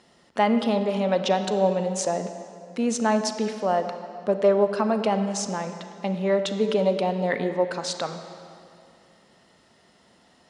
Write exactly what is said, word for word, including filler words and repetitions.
Then came to him a gentlewoman and said, These nights be fled, but they will come again this night, and here to begin again their evil custom.